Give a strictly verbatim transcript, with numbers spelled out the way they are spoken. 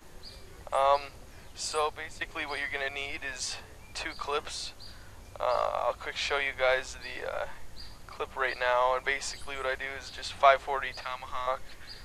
Um, so basically what you're going to need is two clips. Uh, I'll quick show you guys the uh, clip right now, and basically what I do is just five forty Tomahawk